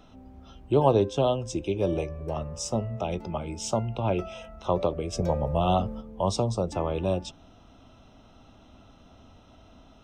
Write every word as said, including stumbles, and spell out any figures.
如果我哋將自己嘅靈魂、身體同埋心都係交託俾聖母媽媽，我相信就係咧。